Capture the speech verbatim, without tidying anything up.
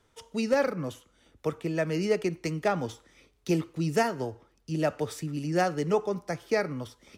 cuidarnos, porque en la medida que entendamos que el cuidado y la posibilidad de no contagiarnos